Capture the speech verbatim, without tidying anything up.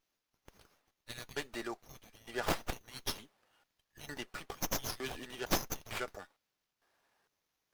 Elle abrite des locaux de l'université Meiji, l'une des plus prestigieuses universités du Japon.